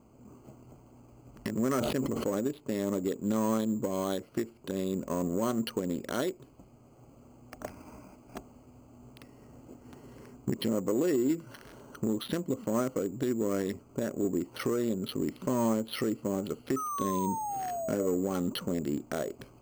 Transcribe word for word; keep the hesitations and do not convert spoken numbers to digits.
And when I simplify this down, I get nine by fifteen on one twenty-eight, which I believe will simplify. If I do by that, will be three, and this will be five. three fives are fifteen over one twenty-eight.